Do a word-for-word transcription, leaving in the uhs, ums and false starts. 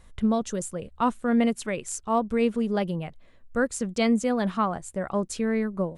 tumultuously, off for a minute's race, all bravely legging it, Burks of Denzil and Hollis their ulterior goal.